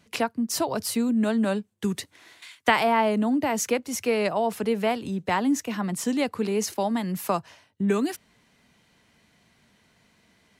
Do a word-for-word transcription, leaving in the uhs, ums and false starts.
klokken toogtyve nul nul dut. Der er nogen, der er skeptiske over for det valg. I Berlingske har man tidligere kunne læse formanden for lunge